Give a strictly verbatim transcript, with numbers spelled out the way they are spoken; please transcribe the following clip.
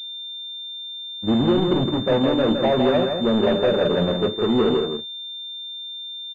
Vivien principalment a Itàlia i Anglaterra durant aquest període.